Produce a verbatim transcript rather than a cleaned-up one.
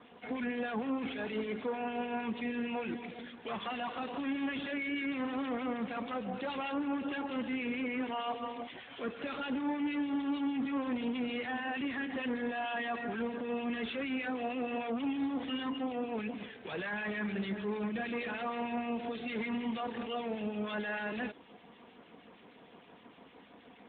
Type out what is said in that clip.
يكن له شريك في الملك وخلق كل شيء فقدره تقديرا واتخذوا من دونه آلهة لا يخلقون شيئا وهم يخلقون ولا يملكون لأنفسهم ضرا ولا نفعا